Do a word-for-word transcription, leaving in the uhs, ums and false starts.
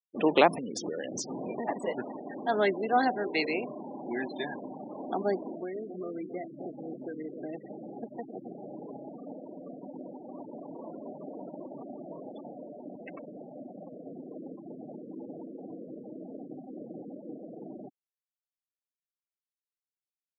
Total glamping experience. That's it. I'm like, we don't have her baby. Where's Jen? I'm like, where's Marie Jen?